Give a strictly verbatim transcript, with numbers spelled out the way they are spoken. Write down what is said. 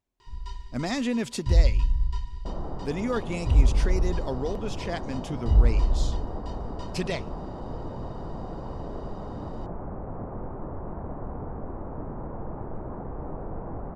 Imagine if today the New York Yankees traded Aroldis Chapman to the Rays. Today.